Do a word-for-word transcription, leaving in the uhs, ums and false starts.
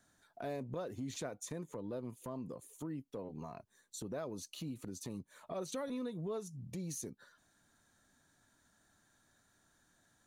And but he shot ten for eleven from the free throw line, so that was key for this team. Uh, the starting unit was decent.